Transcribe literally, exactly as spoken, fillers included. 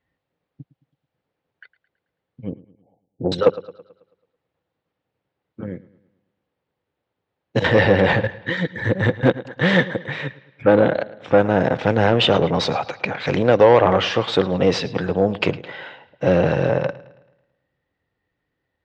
إمم، بالضبط. إمم. فأنا فأنا فأنا هامشي على نصيحتك، يعني خلّيني أدوّر على الشخص المناسب اللي ممكن آآ